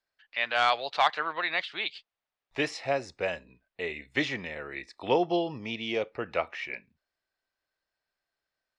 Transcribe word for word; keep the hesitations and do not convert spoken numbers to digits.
And uh, we'll talk to everybody next week. This has been a Visionaries Global Media production.